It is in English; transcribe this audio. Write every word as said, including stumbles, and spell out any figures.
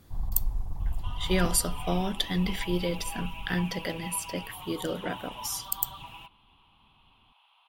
She also fought and defeated some antagonistic feudal rebels.